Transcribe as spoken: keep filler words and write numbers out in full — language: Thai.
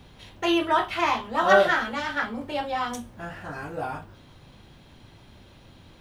ตีมรถแข่งแล้วอาหารนะอาหารมึงเตรียมยังอาหารเหรอ